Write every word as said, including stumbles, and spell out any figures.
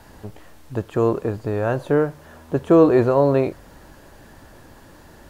The tool is the answer. The tool is only